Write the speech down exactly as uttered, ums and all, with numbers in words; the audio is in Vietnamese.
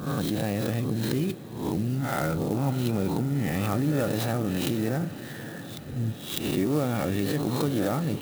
với lại hay bình lý cũng cũng không, nhưng mà cũng ngại hỏi lý do tại sao rồi này kia vậy đó, kiểu họ thì chắc cũng có gì đó thì